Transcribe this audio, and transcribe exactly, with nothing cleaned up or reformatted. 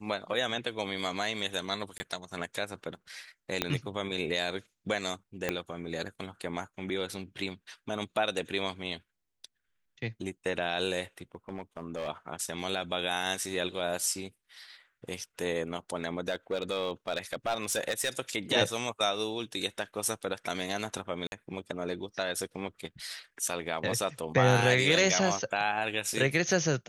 Bueno, obviamente con mi mamá y mis hermanos porque estamos en la casa, pero el único familiar, bueno, de los familiares con los que más convivo es un primo, bueno, un par de primos míos. Sí. Literal, es tipo como cuando hacemos las vagancias y algo así, este, nos ponemos de acuerdo para escapar. No sé, es cierto que ya Eh, somos adultos y estas cosas, pero también a nuestras familias como que no les gusta a veces como que salgamos a Pero tomar y vengamos regresas, tarde, así. regresas a,